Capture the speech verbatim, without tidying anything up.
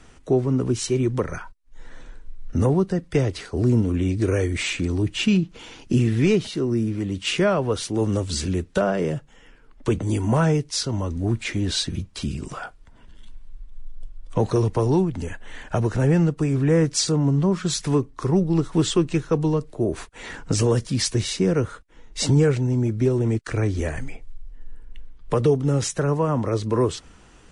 кованого серебра. Но вот опять хлынули играющие лучи, и весело и величаво, словно взлетая, поднимается могучее светило. Около полудня обыкновенно появляется множество круглых высоких облаков, золотисто-серых, с нежными белыми краями. Подобно островам разбросанным